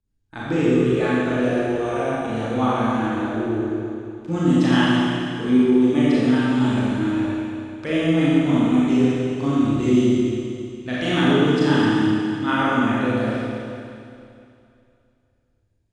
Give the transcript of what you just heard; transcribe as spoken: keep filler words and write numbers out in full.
Abedo i gang pa jagwora i awaka gang lawur puni cani oyubo wi meja man ngata ngata pe weng mot madit konyi deyi latin awobi cani maro me adada.